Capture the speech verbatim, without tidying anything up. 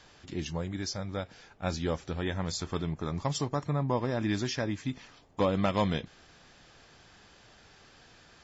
اجماعی میرسن و از یافته های هم استفاده میکنن. میخوام صحبت کنم با آقای علیرضا شریفی، قائم مقام